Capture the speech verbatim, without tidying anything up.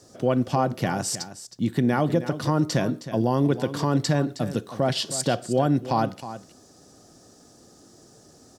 One podcast, you can now get the content along with the content of the Crush Step One podcast.